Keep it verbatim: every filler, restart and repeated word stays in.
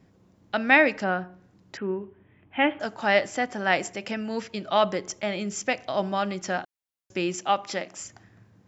America too has acquired satellites that can move in orbit and inspect or monitor space objects